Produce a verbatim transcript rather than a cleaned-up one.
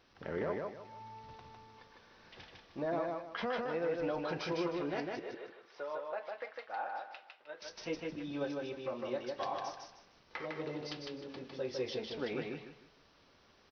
There we go. Now, currently there's no controller connected, so let's fix that. Let's take the U S B from the Xbox, plug it into the PlayStation three,